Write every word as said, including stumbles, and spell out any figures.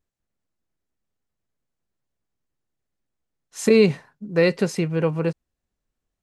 Sí, de hecho sí, pero por eso.